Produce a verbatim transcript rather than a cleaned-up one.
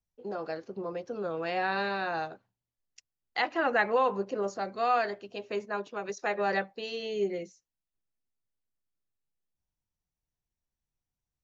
Não, Garota do Momento não. É a. É aquela da Globo que lançou agora, que quem fez na última vez foi a Glória Pires.